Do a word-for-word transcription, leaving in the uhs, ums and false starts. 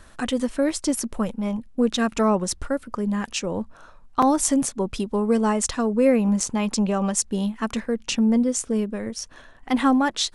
After the first disappointment, which after all was perfectly natural, all sensible people realized how weary Miss Nightingale must be after her tremendous labours, and how much